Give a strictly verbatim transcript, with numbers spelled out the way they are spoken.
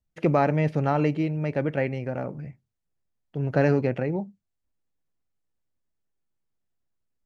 इसके बारे में सुना, लेकिन मैं कभी ट्राई नहीं करा हुआ है। तुम करे हो क्या ट्राई वो?